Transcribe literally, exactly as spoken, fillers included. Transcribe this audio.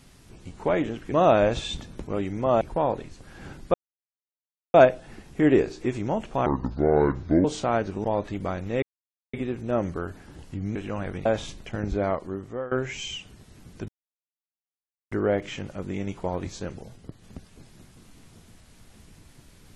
equations. You must, well, you must equalities. But, but here it is. If you multiply or divide both sides of equality by a negative number, you, you don't have any. Plus, turns out, reverse the direction of the inequality symbol.